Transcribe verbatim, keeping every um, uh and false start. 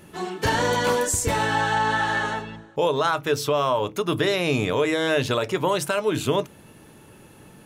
Olá, pessoal, tudo bem? Oi, Ângela, que bom estarmos juntos.